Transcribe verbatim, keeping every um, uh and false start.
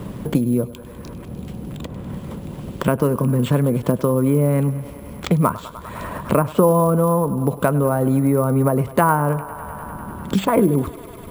tibio. Trato de convencerme que está todo bien. Es más, razono buscando alivio a mi malestar. Quizá a él le gusta